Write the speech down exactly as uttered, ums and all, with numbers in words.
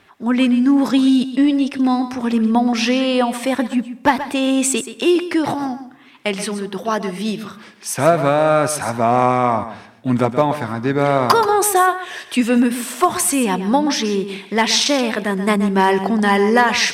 On les nourrit uniquement pour les manger, en faire du pâté, c'est écœurant. Elles ont le droit de vivre. Ça va, ça va. On ne va pas en faire un débat. Comment ça ? Tu veux me forcer à manger la chair d'un animal qu'on a lâché